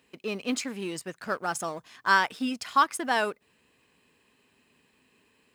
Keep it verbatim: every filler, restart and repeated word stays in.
in interviews with Kurt Russell, uh, he talks about